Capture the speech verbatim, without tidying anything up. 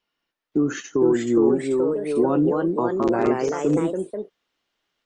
to show you one of life's simplest